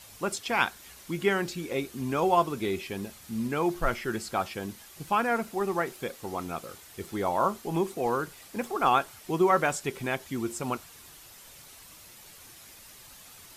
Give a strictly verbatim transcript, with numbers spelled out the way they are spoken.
Let's chat. We guarantee a no obligation, no pressure discussion to find out if we're the right fit for one another. If we are, we'll move forward. And if we're not, we'll do our best to connect you with someone